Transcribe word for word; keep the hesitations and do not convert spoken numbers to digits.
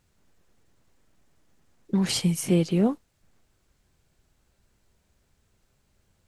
Uy, ¿en serio?